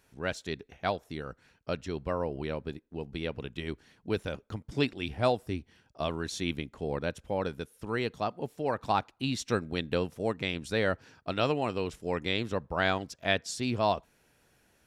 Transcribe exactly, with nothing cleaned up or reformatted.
rested, healthier uh, Joe Burrow will be, will be able to do with a completely healthy uh, receiving core. That's part of the three o'clock, well, four o'clock Eastern window, four games there. Another one of those four games are Browns at Seahawks.